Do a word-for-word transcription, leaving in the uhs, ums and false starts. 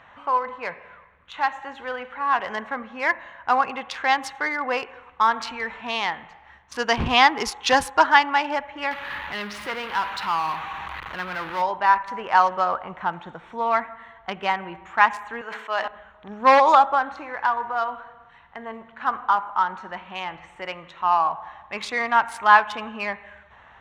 Forward here. Chest is really proud. And then from here, I want you to transfer your weight onto your hand. So the hand is just behind my hip here, and I'm sitting up tall. And I'm going to roll back to the elbow and come to the floor. Again, we press through the foot, roll up onto your elbow, and then come up onto the hand, sitting tall. Make sure you're not slouching here.